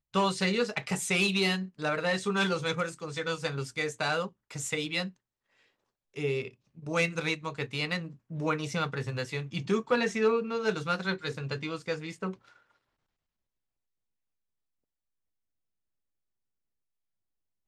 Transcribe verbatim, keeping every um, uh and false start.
Todos ellos, a Kasabian, la verdad es uno de los mejores conciertos en los que he estado. Kasabian, eh, buen ritmo que tienen, buenísima presentación. ¿Y tú cuál ha sido uno de los más representativos que has visto?